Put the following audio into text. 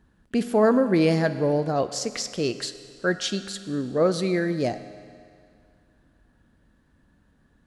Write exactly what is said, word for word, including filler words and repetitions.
Before Maria had rolled out six cakes, her cheeks grew rosier yet.